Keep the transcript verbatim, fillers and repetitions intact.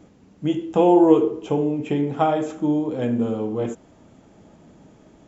Minto Road Chung Cheng High School and The Westin